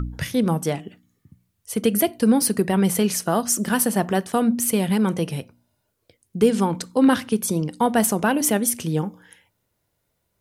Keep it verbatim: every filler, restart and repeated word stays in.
primordial. C'est exactement ce que permet Salesforce grâce à sa plateforme C R M intégrée. Des ventes au marketing en passant par le service client,